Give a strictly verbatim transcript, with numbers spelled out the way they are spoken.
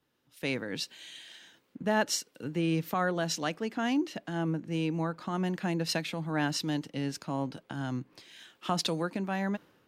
favors. That's the far less likely kind. Um, the more common kind of sexual harassment is called um, hostile work environment.